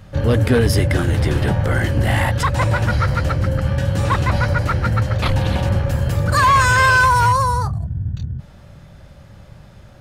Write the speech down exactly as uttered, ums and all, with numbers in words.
What good is it gonna do to burn that?